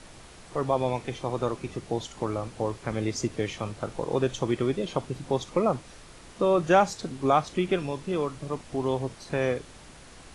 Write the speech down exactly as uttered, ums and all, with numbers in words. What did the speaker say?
ওর বাবা মাকে সহ ধরো কিছু পোস্ট করলাম, ওর ফ্যামিলির সিচুয়েশন, তারপর ওদের ছবি টবি দিয়ে সব কিছু পোস্ট করলাম। তো জাস্ট লাস্ট উইকের মধ্যে ওর ধরো পুরো হচ্ছে